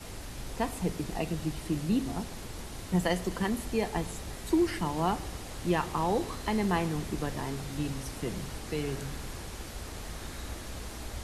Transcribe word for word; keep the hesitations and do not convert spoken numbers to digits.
Das hätte ich eigentlich viel lieber. Das heißt, du kannst dir als Zuschauer ja auch eine Meinung über deinen Lebensfilm bilden.